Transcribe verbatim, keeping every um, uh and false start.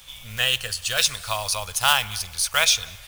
make as judgment calls all the time using discretion,